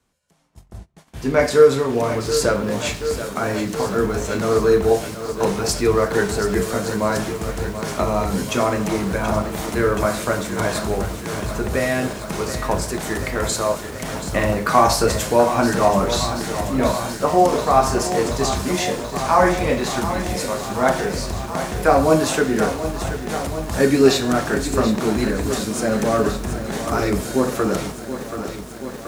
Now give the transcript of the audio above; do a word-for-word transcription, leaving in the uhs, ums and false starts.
D MAX zero zero one was a seven inch. I partnered with another label called The Steel Records. They were good friends of mine. Um, John and Gabe Bound. They were my friends from high school. The band was called Stick Figure Carousel, and it cost us twelve hundred dollars. You know, the whole of the process is distribution. How are you going to distribute these fucking records? I found one distributor, Ebullition Records from Goleta, which is in Santa Barbara. I worked for them.